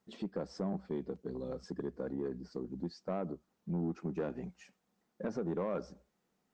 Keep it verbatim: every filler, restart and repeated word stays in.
notificação feita pela Secretaria de Saúde do Estado no último dia vinte. Essa virose